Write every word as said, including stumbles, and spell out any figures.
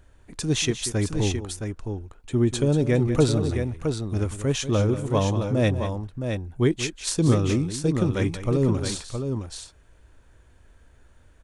To the ships they pulled, to return again presently with a fresh load of armed men, which, similarly, they conveyed to Palomas.